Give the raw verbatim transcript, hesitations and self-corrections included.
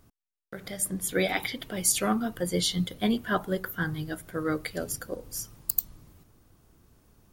Protestants reacted by strong opposition to any public funding of parochial schools.